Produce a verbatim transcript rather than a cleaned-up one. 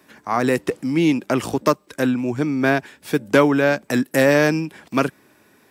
على تأمين الخطط المهمة في الدولة الآن.